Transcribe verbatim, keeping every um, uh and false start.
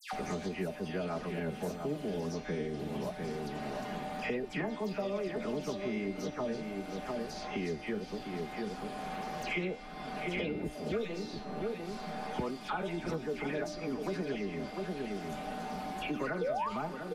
No sé si la gente ya la pone por Zoom o no sé cómo lo hace. Eh, me han contado, y te pregunto si lo sabes, si lo sabes, si es cierto, si es cierto, que el jueves, con árbitros de primera, el jueves de línea, y con árbitros de mar,